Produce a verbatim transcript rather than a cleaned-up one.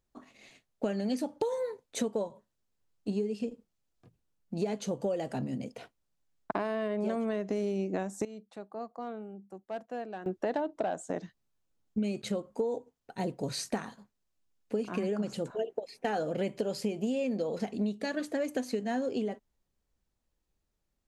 Cuando en eso, ¡pum!, chocó. Y yo dije, ya chocó la camioneta. Ay, Ya no cho- me digas, ¿sí chocó con tu parte delantera o trasera? Me chocó al costado. ¿Puedes Al creerlo? Me chocó costado. al costado, retrocediendo. O sea, y mi carro estaba estacionado y la